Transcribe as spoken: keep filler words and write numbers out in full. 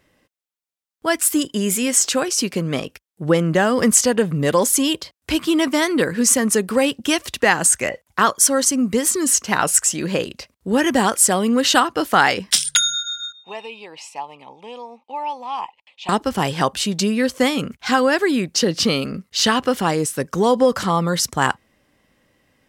What's the easiest choice you can make? Window instead of middle seat? Picking a vendor who sends a great gift basket? Outsourcing business tasks you hate? What about selling with Shopify? Whether you're selling a little or a lot, Shopify helps you do your thing, however you cha-ching. Shopify is the global commerce platform.